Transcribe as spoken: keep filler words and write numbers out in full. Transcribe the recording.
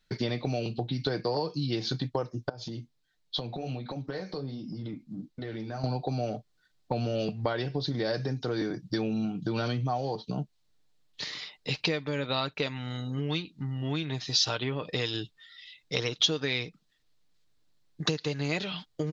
que tiene como un poquito de todo, y ese tipo de artistas así son como muy completos y, y le brindan a uno como, como varias posibilidades dentro de, de, un, de una misma voz, ¿no? Es que es verdad que es muy, muy necesario el, el hecho de, de tener un